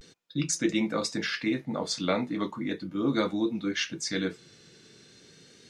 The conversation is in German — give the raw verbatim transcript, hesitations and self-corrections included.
Kriegsbedingt aus den Städten aufs Land evakuierte Bürger wurden durch spezielle